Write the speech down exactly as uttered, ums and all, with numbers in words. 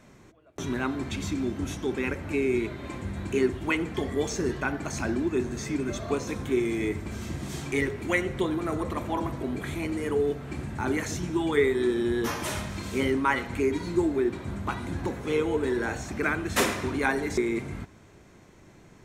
Me da muchísimo gusto ver que el cuento goce de tanta salud, es decir, después de que el cuento de una u otra forma como género había sido el, el malquerido o el patito feo de las grandes editoriales. Eh,